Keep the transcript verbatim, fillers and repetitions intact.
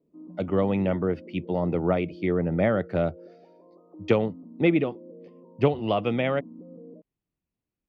a growing number of people on the right here in America don't, maybe don't, don't love America.